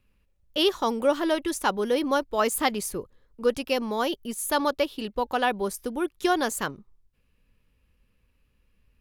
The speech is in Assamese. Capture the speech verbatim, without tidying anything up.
এই সংগ্ৰহালয়টো চাবলৈ মই পইচা দিছো গতিকে মই ইচ্ছামতে শিল্পকলাৰ বস্তুবোৰ কিয় নাচাম?